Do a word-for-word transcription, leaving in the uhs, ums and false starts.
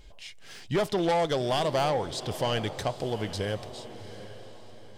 You have to log a lot of hours to find a couple of examples.